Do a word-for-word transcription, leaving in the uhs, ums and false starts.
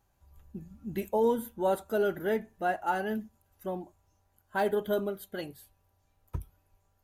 The ore was colored red by iron from hydrothermal springs.